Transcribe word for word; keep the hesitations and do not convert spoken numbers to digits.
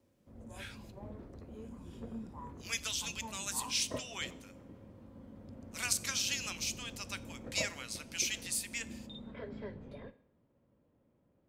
Мы должны быть на лозе. Что это? Расскажи нам, что это такое. Первое, запишите себе.